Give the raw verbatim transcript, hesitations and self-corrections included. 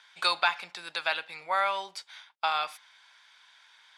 go back into the developing world, uh,